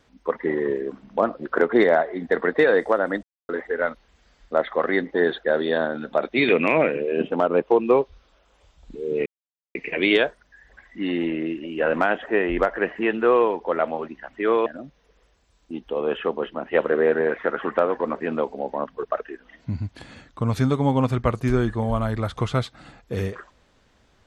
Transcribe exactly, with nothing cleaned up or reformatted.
porque, bueno, yo creo que interpreté adecuadamente cuáles eran las corrientes que había en el partido, ¿no? Ese mar de fondo eh, que había y, y además que iba creciendo con la movilización, ¿no? Y todo eso pues me hacía prever ese resultado conociendo como conozco el partido. Uh-huh. Conociendo cómo conoce el partido y cómo van a ir las cosas, eh,